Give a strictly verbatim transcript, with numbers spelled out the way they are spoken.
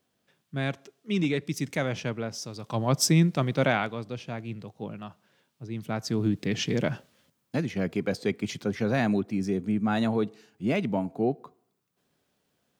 Mert mindig egy picit kevesebb lesz az a kamatszint, amit a reálgazdaság indokolna az infláció hűtésére. Ez is elképesztő egy kicsit, és az elmúlt tíz év vívmánya, hogy jegybankok